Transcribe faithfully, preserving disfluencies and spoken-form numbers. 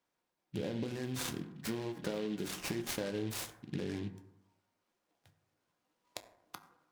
The ambulance drove down the street, sirens blaring.